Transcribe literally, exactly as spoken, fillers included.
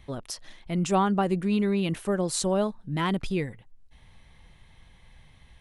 and drawn by the greenery and fertile soil, man appeared.